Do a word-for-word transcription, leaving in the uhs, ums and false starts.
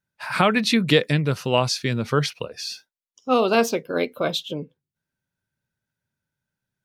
How did you get into philosophy in the first place? Oh, that's a great question.